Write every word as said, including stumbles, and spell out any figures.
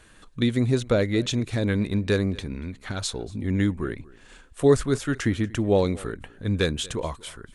leaving his baggage and cannon in Dennington Castle near Newbury, forthwith retreated to Wallingford, and thence to Oxford.